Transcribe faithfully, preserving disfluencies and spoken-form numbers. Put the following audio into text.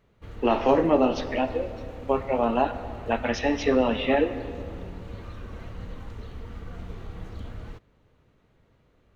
La forma dels cràters pot revelar la presència del gel